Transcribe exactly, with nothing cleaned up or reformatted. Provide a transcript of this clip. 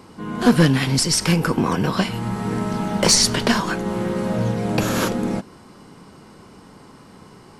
Aber nein, es ist kein Kommandore. Es ist Bedauern.